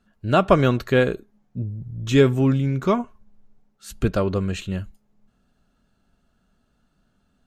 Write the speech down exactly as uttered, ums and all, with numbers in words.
Na pamiątkę, dziewulinko? Spytał domyślnie.